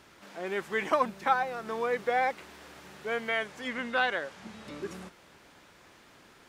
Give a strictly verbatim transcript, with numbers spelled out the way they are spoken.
And if we don't die on the way back, then that's even better. It's